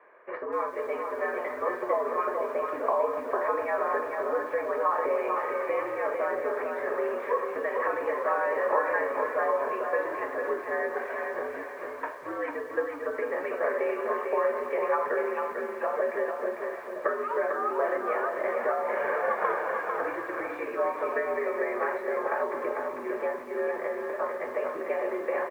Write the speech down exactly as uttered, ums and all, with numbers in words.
Just want to say thanks to them, and most of all, we want to say thank you all for coming out on this blisteringly hot day, standing outside so patiently, and then coming inside, organizing yourself, being such a decent listeners. Really, just really something that makes our day so forward to getting out early and stuff like this. Early breath, eleven, yes, and um, we just appreciate you all so very, very, very much. So I hope we get to see you again soon, and, um, and thank you again in advance.